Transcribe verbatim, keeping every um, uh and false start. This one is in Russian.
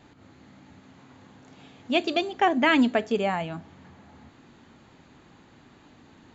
я тебя никогда не потеряю